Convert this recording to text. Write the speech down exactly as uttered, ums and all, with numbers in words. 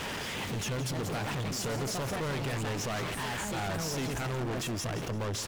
In terms of the back-end server software, again, there's like uh, cPanel, which is like the most